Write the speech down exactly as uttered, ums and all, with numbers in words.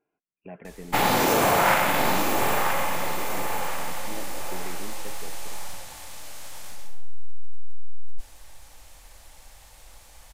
La pretendida descubrir un secuestro.